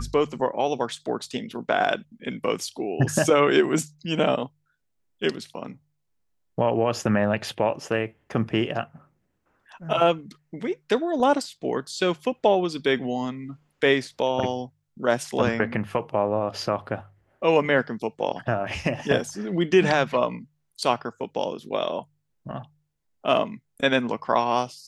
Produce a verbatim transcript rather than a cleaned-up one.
both of our all of our sports teams were bad in both schools. So it was, you know, it was fun. What what's the main like sports they compete at? Um, we there were a lot of sports. So football was a big one. Baseball, like wrestling, American football or soccer. Oh, American football. Oh, yeah. Yes, we did have um soccer football as well. Oh. Um, and then lacrosse.